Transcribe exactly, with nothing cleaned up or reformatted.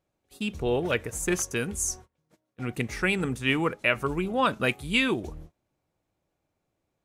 people, like assistants, and we can train them to do whatever we want, like you.